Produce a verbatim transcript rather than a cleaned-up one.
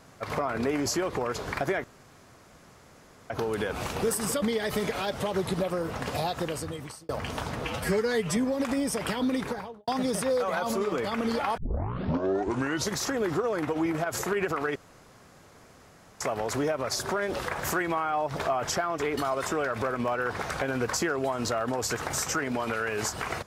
I put on a Navy SEAL course. I think I what we did. This is something I think I probably could never hack it as a Navy SEAL. Could I do one of these? Like how many, how long is it? Oh, absolutely. How many, how many I mean, it's extremely grueling, but we have three different race levels. We have a sprint, three mile, uh, challenge eight mile. That's really our bread and butter. And then the tier ones are our most extreme one there is.